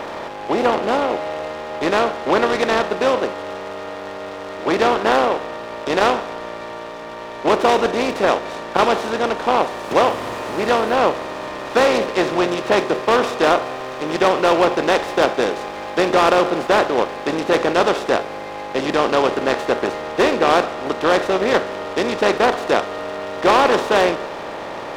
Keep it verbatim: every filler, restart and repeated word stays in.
We don't know. You know, when are we going to have the building? We don't know. You know? What's all the details? How much is it going to cost? Well, we don't know. Faith is when you take the first step and you don't know what the next step is. Then God opens that door. Then you take another step and you don't know what the next step is. Then God directs over here. Then you take that step. God is saying,